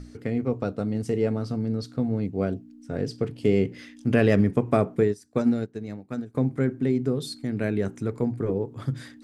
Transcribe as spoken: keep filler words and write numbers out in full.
que mi papá también sería más o menos como igual, ¿sabes? Porque en realidad mi papá, pues cuando teníamos, cuando él compró el Play dos, que en realidad lo compró